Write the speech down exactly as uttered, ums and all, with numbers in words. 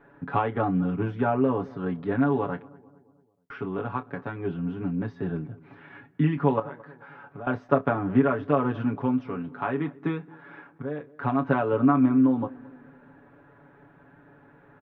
kayganlığı, rüzgarlı havası ve genel olarak koşulları hakikaten gözümüzün önüne serildi. İlk olarak Verstappen virajda aracının kontrolünü kaybetti ve kanat ayarlarından memnun olmadı.